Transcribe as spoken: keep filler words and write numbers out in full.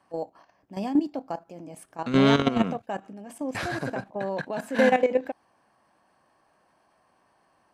こう悩みとかっていうんですか、うモヤモヤとん。かっていうのが、そう、ストレスがこう忘れられるか